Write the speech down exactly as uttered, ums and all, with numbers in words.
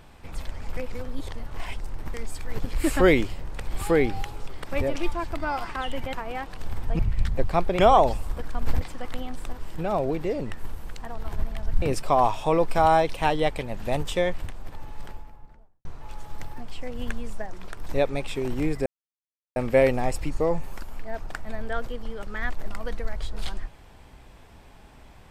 Regularly. There's free. Free. Free. Wait, yep. Did we talk about how to get kayak? Like the company? No. The company to the thing and stuff? No, we didn't. I don't know any other. It's called Holokai Kayak and Adventure. Make sure you use them. Yep, make sure you use them. Them very nice people. Yep, and then they'll give you a map and all the directions on how.